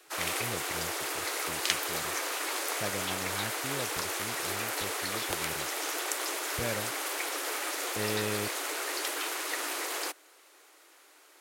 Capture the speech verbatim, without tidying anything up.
Entonces el príncipe, si siquiera, sabe manejar aquí de por sí es un poquito peligroso. Pero, eh,